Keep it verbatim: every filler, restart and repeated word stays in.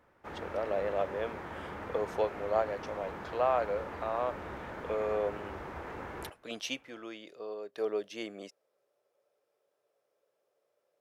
Da? La el avem uh, formularea cea mai clară a uh, principiului uh, teologiei mistice.